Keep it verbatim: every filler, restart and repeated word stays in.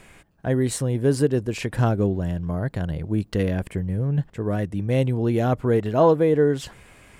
I recently visited the Chicago Landmark on a weekday afternoon to ride the manually operated elevators,